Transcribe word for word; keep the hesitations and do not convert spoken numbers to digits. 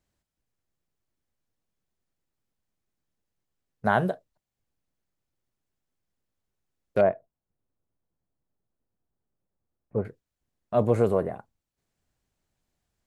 男的。对，不是，呃，不是作家。